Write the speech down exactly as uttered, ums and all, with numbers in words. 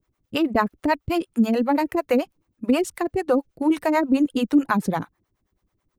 ᱮᱭ ᱰᱟᱠᱛᱟᱨ ᱴᱷᱮᱫ ᱧᱮᱞ ᱵᱟᱲᱟ ᱠᱟᱛᱮ ᱵᱮᱥ ᱠᱟᱛᱮ ᱫᱚ ᱠᱩᱞ ᱠᱟᱭᱟ ᱵᱤᱱ ᱤᱛᱩᱱ ᱟᱥᱲᱟ᱾